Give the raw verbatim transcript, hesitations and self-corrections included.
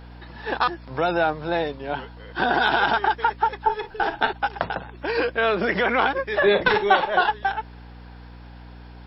Brother, I'm playing, yo. That was a good one. Yeah, good one.